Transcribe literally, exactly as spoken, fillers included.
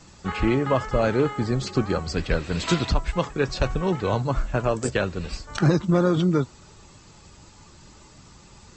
ki vaxt ayırıb bizim studiyamıza gəldiniz. Düzdür, tapışmaq biraz çətin oldu, amma hər halda gəldiniz. Evet, mən özüm də